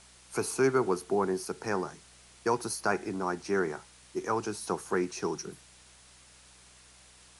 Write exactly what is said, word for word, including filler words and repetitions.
Fasuba was born in Sapele, Delta State in Nigeria, the eldest of three children.